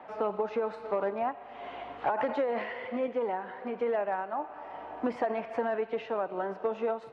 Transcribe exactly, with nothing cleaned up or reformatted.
z toho Božieho stvorenia. A keďže nedeľa, nedeľa ráno, my sa nechceme vytešovať len z Božieho